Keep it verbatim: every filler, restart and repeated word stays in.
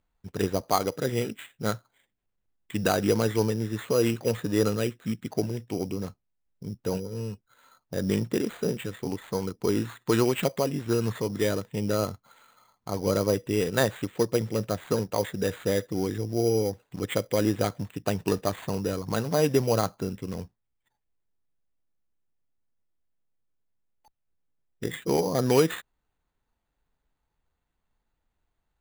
a empresa paga pra gente, né? Que daria mais ou menos isso aí, considerando a equipe como um todo, né? Então, é bem interessante a solução. Depois, depois eu vou te atualizando sobre ela, que ainda agora vai ter, né? Se for para implantação tal, se der certo hoje, eu vou, vou te atualizar como que tá a implantação dela. Mas não vai demorar tanto, não. Fechou? À noite.